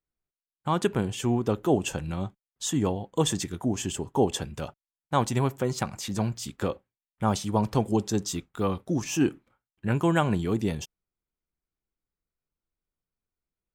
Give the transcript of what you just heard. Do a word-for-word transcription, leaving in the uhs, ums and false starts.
然后这本书的构成呢，是由二十几个故事所构成的。那我今天会分享其中几个，那我希望透过这几个故事，能够让你有一点